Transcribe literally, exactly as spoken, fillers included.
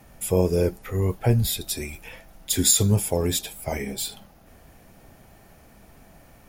for their propensity to summer forest fires.